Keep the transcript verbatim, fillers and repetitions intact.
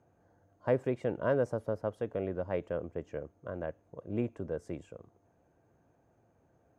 high friction and the subsequently the high temperature, and that lead to the seizure.